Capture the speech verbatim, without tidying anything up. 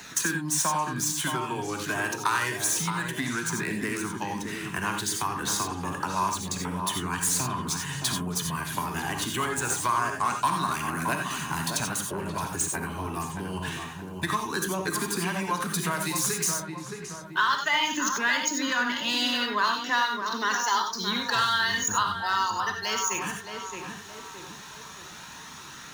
Psalms to the Lord that I've seen it be written in days of old, and I've just found a psalm that allows me to be able to write songs towards my Father. And she joins us via on, online rather uh, to tell us all about this and a whole lot more. Nicole, it's well, it's good to have you. Welcome to Drive eighty-six. Oh, thanks. It's great to be on air. Welcome to myself, to you guys. Oh, wow, what a blessing.